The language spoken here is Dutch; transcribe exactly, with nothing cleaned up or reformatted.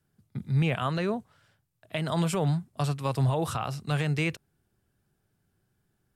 meer aandeel. En andersom, als het wat omhoog gaat, dan rendeert